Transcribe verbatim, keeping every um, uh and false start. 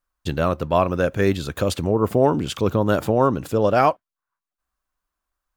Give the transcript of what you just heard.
And down at the bottom of that page is a custom order form. Just click on that form and fill it out.